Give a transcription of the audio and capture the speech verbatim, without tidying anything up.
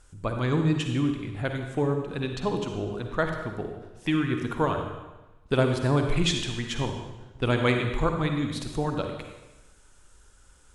By my own ingenuity in having formed an intelligible and practicable theory of the crime, that I was now impatient to reach home, that I might impart my news to Thorndyke.